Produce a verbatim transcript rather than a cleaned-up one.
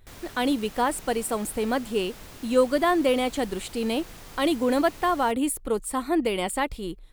आणि विकास परिसंस्थेमध्ये योगदान देण्याच्या दृष्टीने आणि गुणवत्ता वाढीस प्रोत्साहन देण्यासाठी